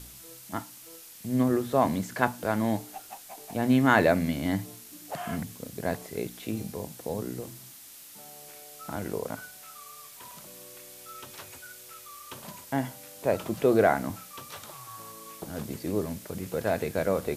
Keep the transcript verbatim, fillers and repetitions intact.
Ma non lo so, mi scappano gli animali a me, eh. Comunque, grazie del cibo, pollo. Allora. Eh, dai, tutto grano. Allora, di sicuro un po' di patate, carote,